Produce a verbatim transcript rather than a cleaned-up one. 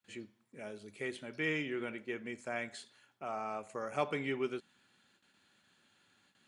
As, you, as the case may be, you're going to give me thanks uh, for helping you with this.